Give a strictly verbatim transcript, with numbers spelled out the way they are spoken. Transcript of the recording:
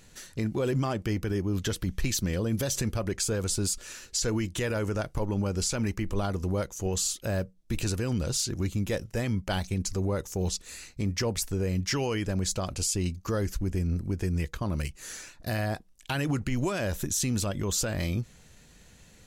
In, well, it might be, but it will just be piecemeal. Invest in public services so we get over that problem where there's so many people out of the workforce uh, because of illness. If we can get them back into the workforce in jobs that they enjoy, then we start to see growth within within the economy. Uh, and it would be worth, it seems like you're saying,